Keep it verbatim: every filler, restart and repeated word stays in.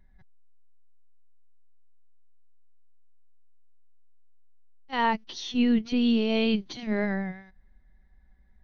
Accudiator.